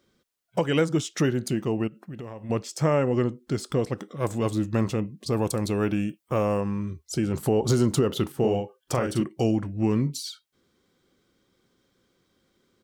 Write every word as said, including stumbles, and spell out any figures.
Okay, let's go straight into it because we, we don't have much time. We're going to discuss, like as we've mentioned several times already, um, season four, season two, episode four, titled Old Wounds.